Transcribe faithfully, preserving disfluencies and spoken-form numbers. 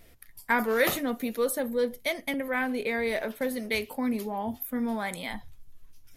Aboriginal peoples have lived in and around the area of present-day Cornwall for millennia.